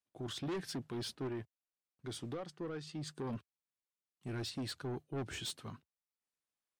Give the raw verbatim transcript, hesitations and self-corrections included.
курс лекций по истории государства российского и российского общества.